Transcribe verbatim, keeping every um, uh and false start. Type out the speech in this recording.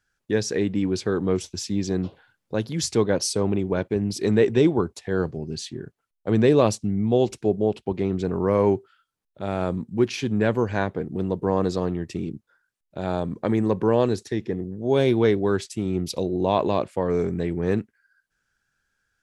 Yes, A D was hurt most of the season. Like, you still got so many weapons, and they, they were terrible this year. I mean, they lost multiple, multiple games in a row, um, which should never happen when LeBron is on your team. Um, I mean, LeBron has taken way, way worse teams a lot, lot farther than they went.